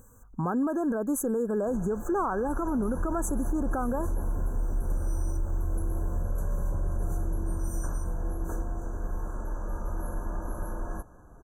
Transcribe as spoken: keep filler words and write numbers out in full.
மன்மதன் ரதி சிலைகளை எவ்வளவு அழகாம நுணுக்கமா செதுக்கி இருக்காங்க.